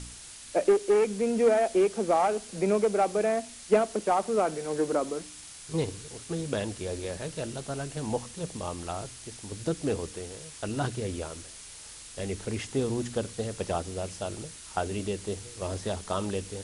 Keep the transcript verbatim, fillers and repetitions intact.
ए, एक दिन जो है एक हजार दिनों के बराबर है या पचास हजार दिनों के बराबर? नहीं, उसमें ये बयान किया गया है कि अल्लाह ताला के मुख्तलिफ मामलात जिस मुद्दत में होते हैं अल्लाह के अय्याम है, यानी फरिश्ते उरूज करते हैं पचास हज़ार साल में, हाज़री देते हैं, वहाँ से अहकाम लेते हैं,